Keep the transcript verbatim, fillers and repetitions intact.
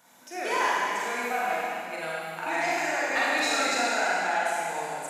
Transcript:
too. Yeah, it's really funny, you know. I, and we show each other embarrassing moments